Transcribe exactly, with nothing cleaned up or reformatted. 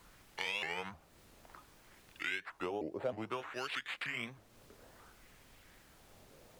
Um, it's Bill, Assembly Bill four sixteen.